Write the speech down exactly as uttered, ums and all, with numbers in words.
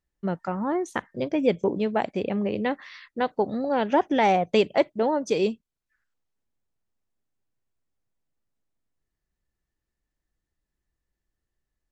mà có sẵn những cái dịch vụ như vậy thì em nghĩ nó nó cũng ờ, rất là tiện ích đúng không chị?